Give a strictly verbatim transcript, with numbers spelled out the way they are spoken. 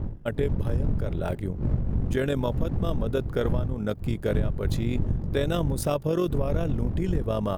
માટે ભયંકર લાગ્યું. જેણે મફતમાં મદદ કરવાનું નક્કી કર્યા પછી તેના મુસાફરો દ્વારા લૂંટી લેવામાં